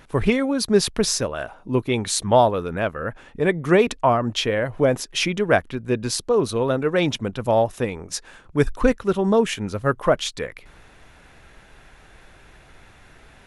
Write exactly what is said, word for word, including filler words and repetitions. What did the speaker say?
For here was Miss Priscilla, looking smaller than ever, in a great armchair whence she directed the disposal and arrangement of all things, with quick little motions of her crutch-stick.